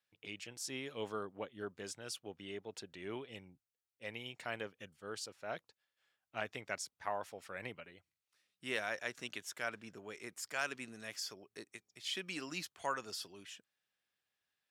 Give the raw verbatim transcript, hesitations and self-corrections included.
agency over what your business will be able to do in any kind of adverse effect, I think that's powerful for anybody. Yeah, I, I think it's got to be the way. It's got to be the next. It, it, it should be at least part of the solution.